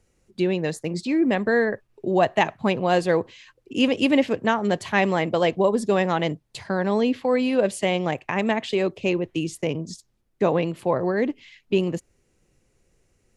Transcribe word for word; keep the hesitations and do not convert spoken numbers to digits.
doing those things. Do you remember what that point was, or even, even if it, not on the timeline, but like what was going on internally for you of saying like, I'm actually okay with these things going forward being the